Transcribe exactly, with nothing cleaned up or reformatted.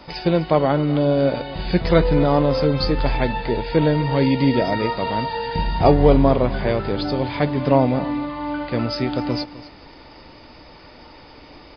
الفيلم طبعا فكرة ان انا اسوي موسيقى حق فيلم هاي جديدة علي، طبعا اول مرة في حياتي اشتغل حق دراما كموسيقى تصوير.